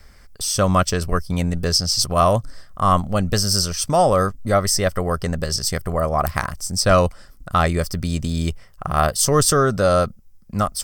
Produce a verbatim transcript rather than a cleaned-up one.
so much as working in the business as well. Um, when businesses are smaller, you obviously have to work in the business. You have to wear a lot of hats. And so uh, you have to be the uh, sourcer, the not